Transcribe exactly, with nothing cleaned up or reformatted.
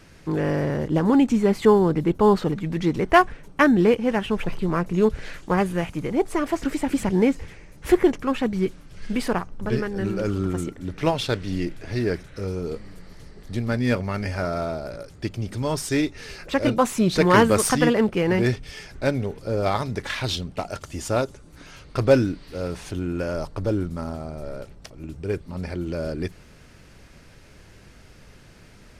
لا مونيتيزاسيون دي ديبونس ولا دو بودجي دو ليتا ام لا. هذا عشان باش نحكيو معاك اليوم معز احتدان. هاد الساعه نفسروا فيسع فيسع الناس فكره بلونش ابيي بسرعه قبل ما نفصل. البلونش ابيي هي d'une manière معناها تكنيكمون سي بشكل بسيط معز قدر الامكان انه عندك حجم تاع اقتصاد قبل في قبل ما البلاد معناها